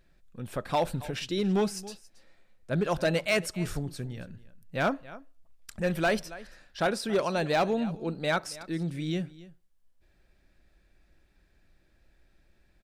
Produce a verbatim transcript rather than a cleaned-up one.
und Verkaufen verstehen musst, damit auch deine Ads gut funktionieren. Ja? Denn vielleicht schaltest du ja Online-Werbung und merkst irgendwie,